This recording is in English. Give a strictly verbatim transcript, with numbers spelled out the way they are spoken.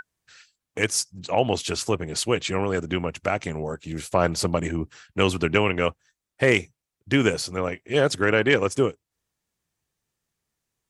it's almost just flipping a switch. You don't really have to do much back-end work. You just find somebody who knows what they're doing and go, hey, do this. And they're like, yeah, that's a great idea. Let's do it.